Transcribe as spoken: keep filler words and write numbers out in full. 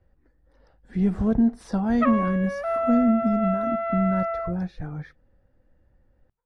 Wir wurden Zeugen eines fulminanten Naturschauspiels.